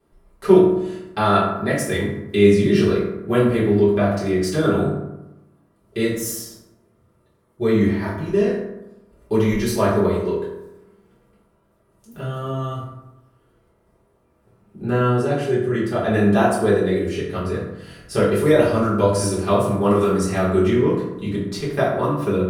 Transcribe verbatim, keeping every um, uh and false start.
Cool. Uh, next thing is usually when people look back to the external, it's, were you happy there? Or do you just like the way you look? Uh, no, it's actually pretty tough. And then that's where the negative shit comes in. So if we had one hundred boxes of health and one of them is how good you look, you could tick that one for the